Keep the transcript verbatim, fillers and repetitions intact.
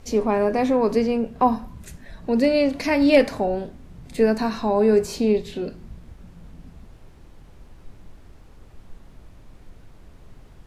喜欢的，但是我最近哦，我最近看叶童，觉得她好有气质。